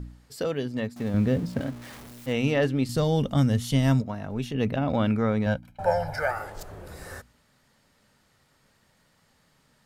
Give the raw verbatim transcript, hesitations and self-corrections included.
Soda is next to him, guys. Uh, hey, he has me sold on the ShamWow. We should have got one growing up. Bone dry.